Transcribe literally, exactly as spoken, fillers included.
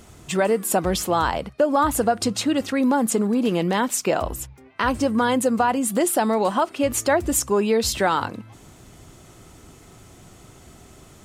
Dreaded summer slide, the loss of up to two to three months in reading and math skills. Active Minds and Bodies this summer will help kids start the school year strong.